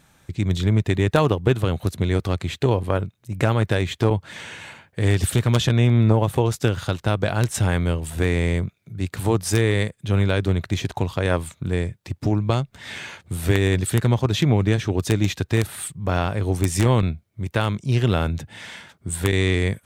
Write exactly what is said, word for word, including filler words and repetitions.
אימג' לימיטד, היא הייתה עוד הרבה דברים חוץ מלהיות רק אשתו, אבל היא גם הייתה אשתו. לפני כמה שנים נורה פורסטר חלתה באלצהיימר, ובעקבות זה ג'וני ליידון הקדיש את כל חייו לטיפול בה, ולפני כמה חודשים הוא הודיע שהוא רוצה להשתתף באירוויזיון מטעם אירלנד, ו...